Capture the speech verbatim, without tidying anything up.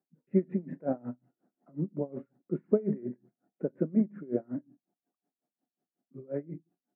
shooting star um, was persuaded that Demetria lay